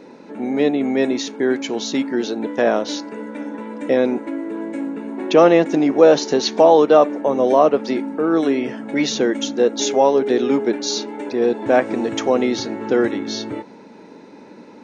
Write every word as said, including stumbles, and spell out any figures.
many, many spiritual seekers in the past. And John Anthony West has followed up on a lot of the early research that Swallow de Lubitz did back in the twenties and thirties.